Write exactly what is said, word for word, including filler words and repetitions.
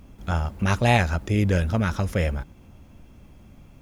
มาร์กแรกครับที่เดินเข้ามาเข้าเฟรมอ่ะ